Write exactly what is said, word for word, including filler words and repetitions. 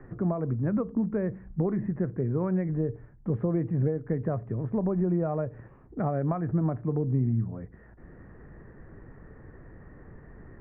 mali byť nedotknuté, boli síce v tej zóne, kde to Sovieti z veľkej časti oslobodili, ale, ale mali sme mať slobodný vývoj.